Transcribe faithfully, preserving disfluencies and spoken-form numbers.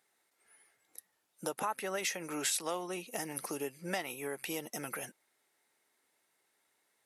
The population grew slowly and included many European immigrant.